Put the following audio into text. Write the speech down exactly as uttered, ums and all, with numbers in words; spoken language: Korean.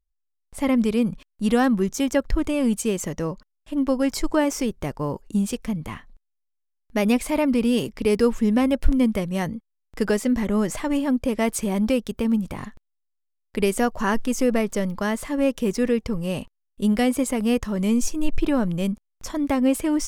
사람들은 이러한 물질적 토대에 의지해서도 행복을 추구할 수 있다고 인식한다. 만약 사람들이 그래도 불만을 품는다면 그것은 바로 사회 형태가 제한되어 있기 때문이다. 그래서 과학기술 발전과 사회 개조를 통해 인간 세상에 더는 신이 필요 없는 천당을 세울 수